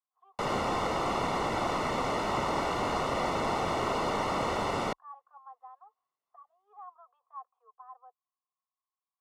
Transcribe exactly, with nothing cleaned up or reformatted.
कार्यक्रममा जानु साह्रै राम्रो विचार थियो पार्वती।